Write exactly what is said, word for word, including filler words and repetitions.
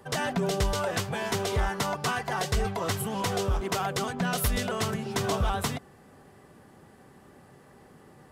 Ẹ̀dùn ẹ̀pẹ́ ìyànà bájáde pọ̀ tún Ìbàdàn já sí lọ́rin ọba sí.